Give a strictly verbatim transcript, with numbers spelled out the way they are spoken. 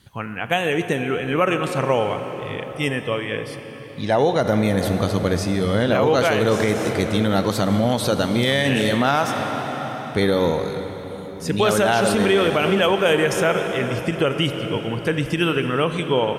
Con, acá, viste, en el, en el barrio no se roba, eh, tiene todavía eso. Y La Boca también es un caso parecido, ¿eh? La, la Boca, Boca yo es... creo que, que tiene una cosa hermosa también y demás, pero... Se puede hacer, yo siempre de... digo que para mí La Boca debería ser el distrito artístico, como está el distrito tecnológico,